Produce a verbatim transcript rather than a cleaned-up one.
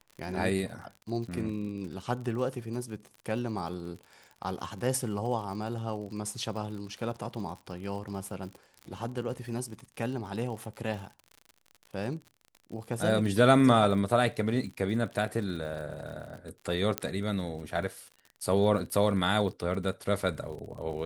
يعني حقيقة. ممكن مم. لحد دلوقتي في ناس بتتكلم على على الأحداث اللي هو عملها، ومثلا شبه المشكلة بتاعته مع الطيار مثلا، لحد دلوقتي في ناس بتتكلم عليها وفاكراها، فاهم؟ ايوه، وكذلك مش ده لما لما طلع الكابينة الكابينة بتاعت ال- آه، الطيار تقريبا، ومش عارف، تصور اتصور معاه، والطيار ده اترفد او او